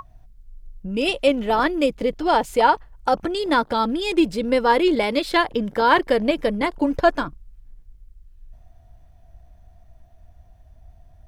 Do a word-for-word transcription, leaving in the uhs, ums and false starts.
में एनरान नेतृत्व आसेआ अपनी नाकामियें दी जिम्मेवारी लैने शा इन्कार करने कन्नै कुंठत आं।